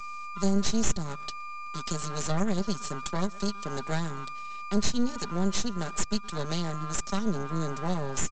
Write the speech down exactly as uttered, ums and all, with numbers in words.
Then she stopped, because he was already some twelve feet from the ground, and she knew that one should not speak to a man who was climbing ruined walls.